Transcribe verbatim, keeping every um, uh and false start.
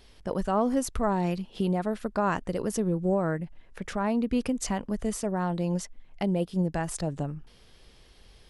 But with all his pride, he never forgot that it was a reward for trying to be content with his surroundings and making the best of them.